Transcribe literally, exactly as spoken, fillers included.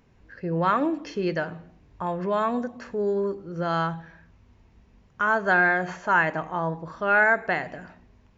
He wanted around to the other side of her bed.